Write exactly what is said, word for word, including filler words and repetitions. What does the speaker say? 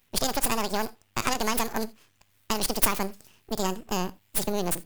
Wir stehen in vierzehn einer Region, alle gemeinsam um eine bestimmte Zahl von Mitgliedern äh, sich bemühen müssen.